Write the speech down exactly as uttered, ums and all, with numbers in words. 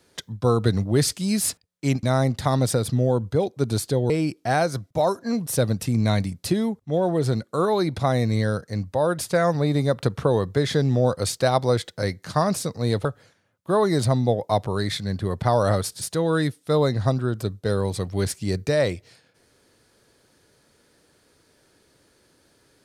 bourbon whiskeys. In eighty-nine, Thomas S. Moore built the distillery as Barton. seventeen ninety-two, Moore was an early pioneer in Bardstown. Leading up to Prohibition, Moore established a constantly of growing his humble operation into a powerhouse distillery, filling hundreds of barrels of whiskey a day.